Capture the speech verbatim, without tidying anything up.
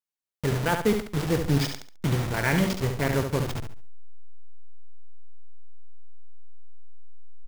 El rápid es de fusta y los baranes de ferro corto.